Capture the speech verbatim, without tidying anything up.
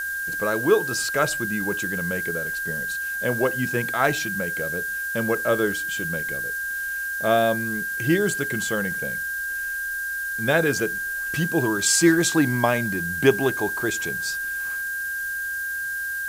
But I will discuss with you what you're going to make of that experience and what you think I should make of it and what others should make of it. Um, here's the concerning thing, and that is that people who are seriously minded biblical Christians